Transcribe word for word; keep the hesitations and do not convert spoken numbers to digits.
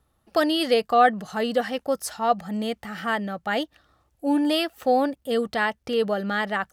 पनि रेकर्ड भइरहेको छ भन्ने थाहा नपाई उनले फोन एउटा टेबलमा राख्छिन्।